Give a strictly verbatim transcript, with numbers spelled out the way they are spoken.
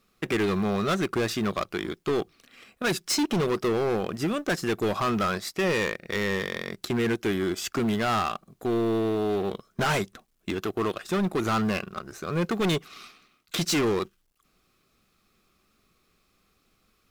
だけれども、なぜ悔しいのかというと、やっぱり地域のことを自分たちでこう判断して、えー、決めるという仕組みが、こう、ないというところが非常にこう残念なんですよね。特に基地を